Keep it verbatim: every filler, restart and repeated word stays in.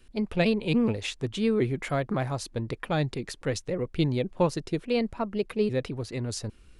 In plain English, the jury who tried my husband declined to express their opinion positively and publicly that he was innocent.